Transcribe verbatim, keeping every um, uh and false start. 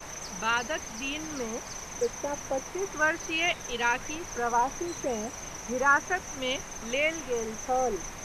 बादक दिन में एकटा पच्चीस वर्षीय इराकी प्रवासी के हिरासत में लेल गेल छल।